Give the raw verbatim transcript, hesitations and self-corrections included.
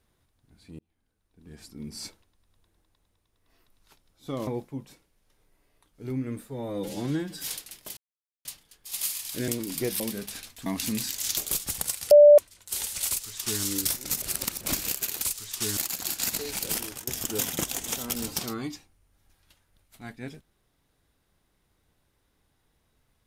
see the distance. So I'll put aluminum foil on it and then get loaded thousands per square meter. Per square meter. This is the tiny side, like that.